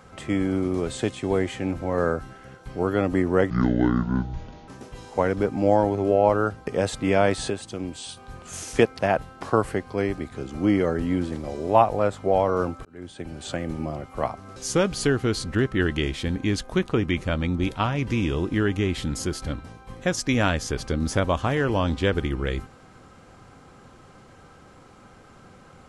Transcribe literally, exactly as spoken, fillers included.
to a situation where we're going to be regulated quite a bit more with water. The S D I systems fit that perfectly because we are using a lot less water and producing the same amount of crop. Subsurface drip irrigation is quickly becoming the ideal irrigation system. S D I systems have a higher longevity rate